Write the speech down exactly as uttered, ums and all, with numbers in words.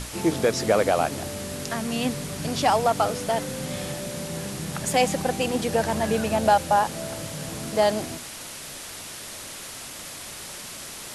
akhir dari segala-galanya. Amin. Insya Allah Pak Ustadz. Saya seperti ini juga karena bimbingan Bapak. Dan